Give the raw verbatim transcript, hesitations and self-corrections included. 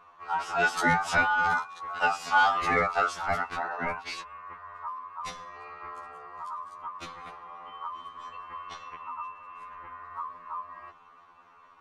The streets of the sun here has been courage.